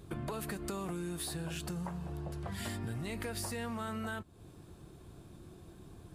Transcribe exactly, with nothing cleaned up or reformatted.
Любовь, которую все ждут, но не ко всем она